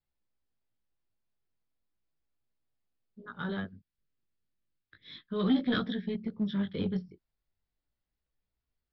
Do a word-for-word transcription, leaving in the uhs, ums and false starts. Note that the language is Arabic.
لا لا، هو اقول لك القطر فاتك ومش عارفه ايه بس.